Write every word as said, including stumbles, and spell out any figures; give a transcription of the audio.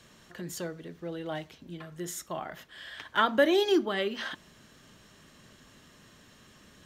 conservative, really like, you know, this scarf. Uh, but anyway,